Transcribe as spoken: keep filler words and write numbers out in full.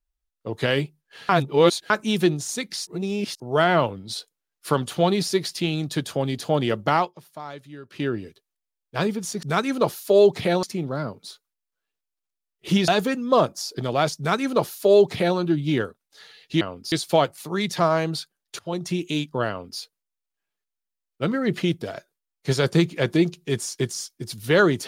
Okay. And it was not even sixty rounds from twenty sixteen to twenty twenty, about a five-year period. Not even six, not even a full calendar sixteen rounds. He's eleven months in the last, not even a full calendar year. He has fought three times, twenty-eight rounds. Let me repeat that, because I think I think it's it's it's very